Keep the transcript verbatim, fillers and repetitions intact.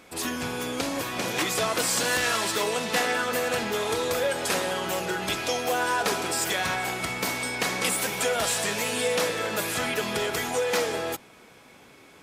These are the sounds going down in a nowhere town underneath the wide open sky. It's the dust in the air and the freedom everywhere.